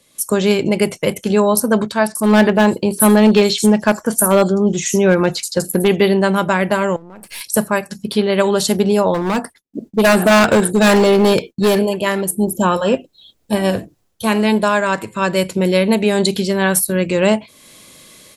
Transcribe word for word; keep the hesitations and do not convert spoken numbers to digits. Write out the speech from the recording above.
psikolojiyi negatif etkiliyor olsa da bu tarz konularda ben insanların gelişimine katkı sağladığını düşünüyorum açıkçası. Birbirinden haberdar olmak, işte farklı fikirlere ulaşabiliyor olmak, biraz daha özgüvenlerini yerine gelmesini sağlayıp e, kendilerini daha rahat ifade etmelerine bir önceki jenerasyona göre